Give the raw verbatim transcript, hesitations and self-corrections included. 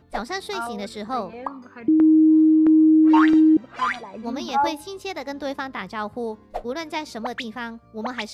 早上睡醒的时候，我们也会亲切的跟对方打招呼，无论在什么地方，我们还是